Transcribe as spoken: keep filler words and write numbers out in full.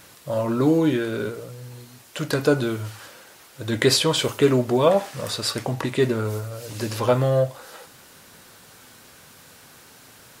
en l'eau, il y a tout un tas de, de questions sur quelle eau boire. Alors, ça serait compliqué d'être vraiment